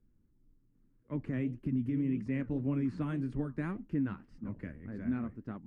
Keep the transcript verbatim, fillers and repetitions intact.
Okay, can you give me an example of one of these signs that's worked out? Cannot. No. Okay, exactly. Not off the top of